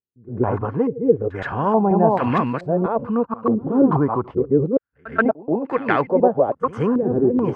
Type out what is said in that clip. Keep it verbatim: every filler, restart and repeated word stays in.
ड्राइभरले छ महिनासम्म आफ्नो कपाल धोएको थियो अनि उनको टाउकोमा झिङ्गाहरू